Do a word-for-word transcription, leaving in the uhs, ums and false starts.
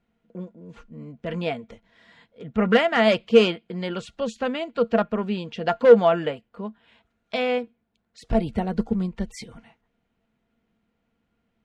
per niente. Il problema è che nello spostamento tra province, da Como a Lecco, è sparita la documentazione.